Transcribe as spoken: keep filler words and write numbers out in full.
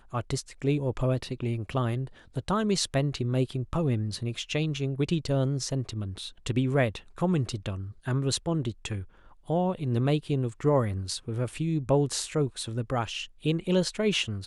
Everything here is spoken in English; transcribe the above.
artistically or poetically inclined, the time is spent in making poems and exchanging witty turns sentiments, to be read, commented on, and responded to, or in the making of drawings with a few bold strokes of the brush, in illustrations,